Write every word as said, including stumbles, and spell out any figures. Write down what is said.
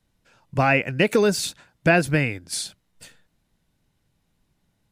by Nicholas Basmanes.